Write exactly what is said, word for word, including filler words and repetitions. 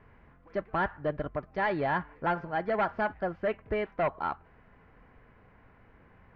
cepat dan terpercaya, langsung aja WhatsApp ke Sekte Top Up.